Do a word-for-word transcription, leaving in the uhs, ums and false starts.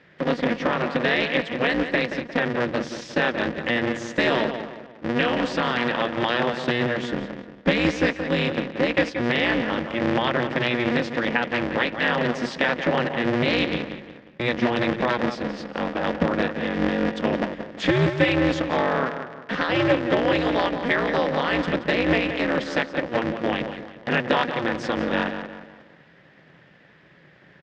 Listening to Toronto today, it's Wednesday, September the seventh, and still no sign of Miles Sanderson. Basically, the biggest manhunt in modern Canadian history happening right now in Saskatchewan and maybe the adjoining provinces of Alberta and Manitoba. Two things are kind of going along parallel lines, but they may intersect at one point, and I document some of that.